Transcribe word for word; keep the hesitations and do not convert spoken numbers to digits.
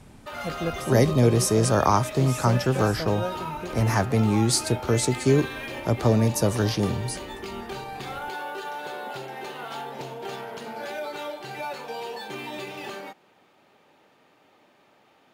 Red notices are often controversial and have been used to persecute opponents of regimes.